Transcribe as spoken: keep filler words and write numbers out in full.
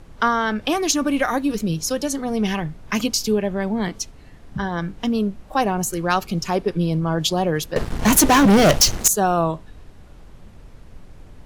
Um, and there's nobody to argue with me, so it doesn't really matter. I get to do whatever I want. Um, I mean, quite honestly, Ralph can type at me in large letters, but that's about it. So